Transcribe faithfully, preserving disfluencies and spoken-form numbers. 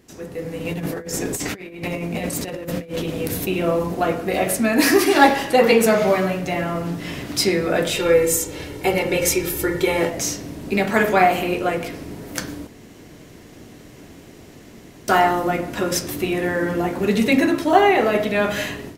within the universe it's creating, instead of making you feel like the X-Men, like that things are boiling down to a choice, and it makes you forget. You know, part of why I hate like style, like post theater, like what did you think of the play? Like, you know,